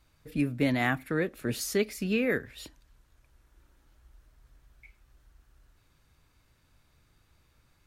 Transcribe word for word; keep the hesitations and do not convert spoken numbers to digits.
if you've been after it for six years.